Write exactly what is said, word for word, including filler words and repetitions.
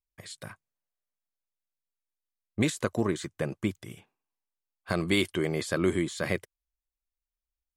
meistä. Mistä kuri sitten piti? Hän viihtyi niissä lyhyissä hetkissä.